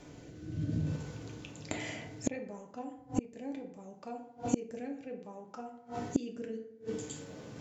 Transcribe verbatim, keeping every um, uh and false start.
рыбалка игра рыбалка игра рыбалка игры